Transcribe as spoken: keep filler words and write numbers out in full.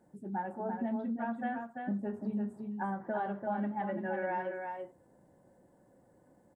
It's a medical exemption process, and so students uh, fill out a form and have it notarized.